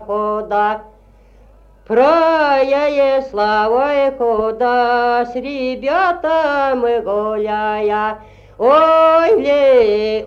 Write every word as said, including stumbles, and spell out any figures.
Хода, проеє славой хода, с ребятами гуляя, ой,